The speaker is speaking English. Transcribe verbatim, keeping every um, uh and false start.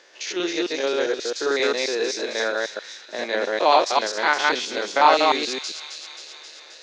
truly get to know their experiences and their, and their thoughts and their passions and their values.